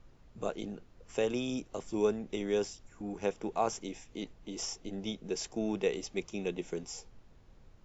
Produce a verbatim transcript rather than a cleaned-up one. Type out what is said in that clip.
but in fairly affluent areas you have to ask if IT is indeed the school that is making the difference